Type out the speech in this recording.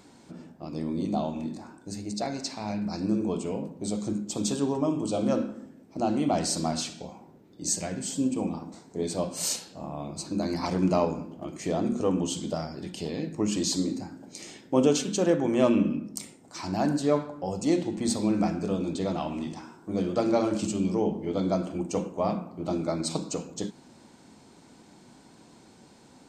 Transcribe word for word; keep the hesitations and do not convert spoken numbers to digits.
어, 내용이 나옵니다. 그래서 이게 짝이 잘 맞는 거죠. 그래서 그 전체적으로만 보자면 하나님이 말씀하시고 이스라엘이 순종하고 그래서 어, 상당히 아름다운 어, 귀한 그런 모습이다 이렇게 볼 수 있습니다. 먼저 칠 절에 보면 가나안 지역 어디에 도피성을 만들었는지가 나옵니다. 그러니까 요단강을 기준으로 요단강 동쪽과 요단강 서쪽 즉